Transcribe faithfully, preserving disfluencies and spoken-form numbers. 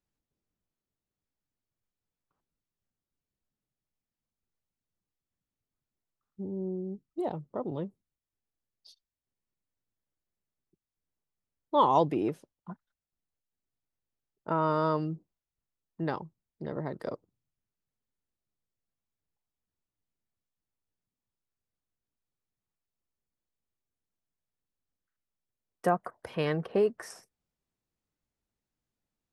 Mm, yeah, probably. Not all beef. Um, no, never had goat. Duck pancakes?